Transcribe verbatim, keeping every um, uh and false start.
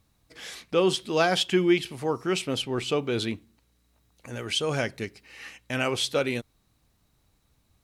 Those last two weeks before Christmas were so busy, and they were so hectic, and I was studying